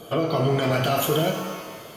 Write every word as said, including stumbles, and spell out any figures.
com una metàfora